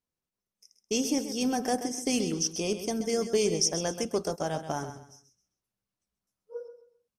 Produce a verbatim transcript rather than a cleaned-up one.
Είχε βγει με κάτι φίλους και ήπιαν δύο μπύρες, αλλά τίποτα παραπάνω.